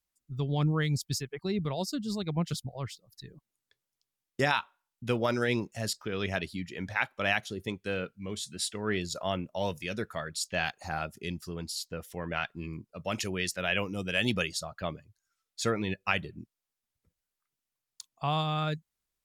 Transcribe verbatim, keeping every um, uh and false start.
the One Ring specifically, but also just like a bunch of smaller stuff too. Yeah, the One Ring has clearly had a huge impact, but I actually think the most of the story is on all of the other cards that have influenced the format in a bunch of ways that I don't know that anybody saw coming. Certainly I didn't. Uh,